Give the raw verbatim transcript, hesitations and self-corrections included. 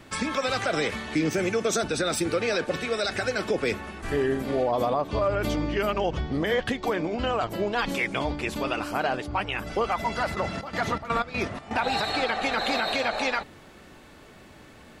cinco de la tarde, quince minutos antes en la sintonía deportiva de la cadena COPE. En Guadalajara es un llano, México en una laguna, que no, que es Guadalajara de España. Juega Juan Castro, Juan Castro para David, David, ¿a quién, a quién, a quién, a quién, a quién?